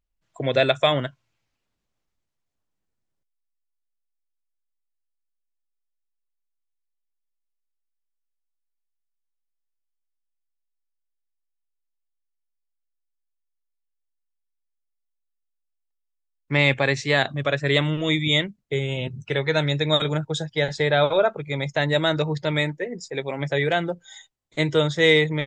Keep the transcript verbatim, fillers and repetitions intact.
como tal la fauna. Me parecía, me parecería muy bien. Eh, creo que también tengo algunas cosas que hacer ahora porque me están llamando justamente, el teléfono me está vibrando. Entonces,